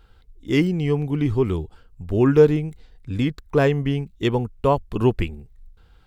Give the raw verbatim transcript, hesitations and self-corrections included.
এই নিয়মগুলি হল বোল্ডারিং, লিড ক্লাইম্বিং এবং টপ রোপিং।